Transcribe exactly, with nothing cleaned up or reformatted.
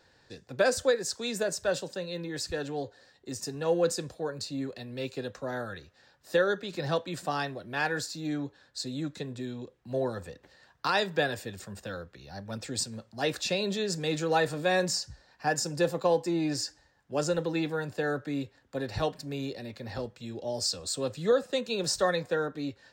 The best way to squeeze that special thing into your schedule is to know what's important to you and make it a priority. Therapy can help you find what matters to you so you can do more of it. I've benefited from therapy. I went through some life changes, major life events, had some difficulties, wasn't a believer in therapy, but it helped me and it can help you also. So if you're thinking of starting therapy,